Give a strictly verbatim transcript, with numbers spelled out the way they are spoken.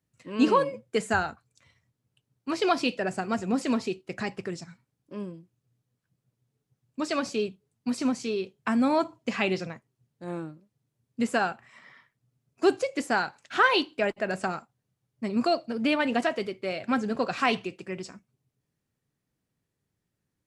うん、日本ってさもしもし言ったらさまずもしもしって帰ってくるじゃん、うん、もしもしもしもしあのって入るじゃない、うん、でさこっちってさはいって言われたらさ何向こう電話にガチャって出てまず向こうがはいって言ってくれるじゃん。